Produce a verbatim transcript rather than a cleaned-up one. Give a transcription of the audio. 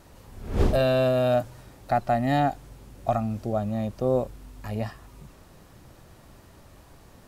Eh, katanya orang tuanya itu ayah